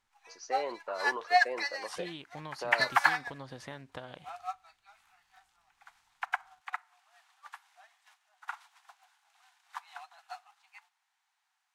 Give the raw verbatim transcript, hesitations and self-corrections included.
sesenta, uno sesenta, no sé. Sí, uno setenta y cinco, uno sesenta.